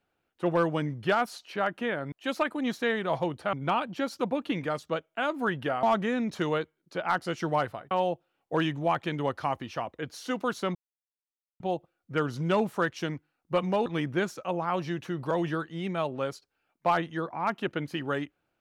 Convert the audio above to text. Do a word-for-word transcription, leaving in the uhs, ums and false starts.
to where when guests check in, just like when you stay at a hotel, not just the booking guest, but every guest log into it to access your Wi-Fi. Or you walk into a coffee shop. It's super simple. There's no friction, but mostly this allows you to grow your email list by your occupancy rate